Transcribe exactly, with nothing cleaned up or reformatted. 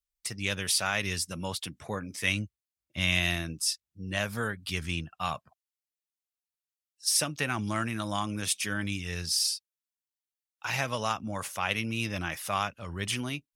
to the other side is the most important thing, and never giving up. Something I'm learning along this journey is I have a lot more fight in me than I thought originally.